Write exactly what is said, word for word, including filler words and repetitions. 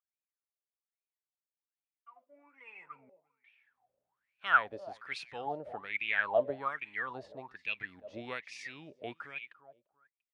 Hi, this is Chris Bolin from A D I Lumberyard, and you're listening to W G X C Acre.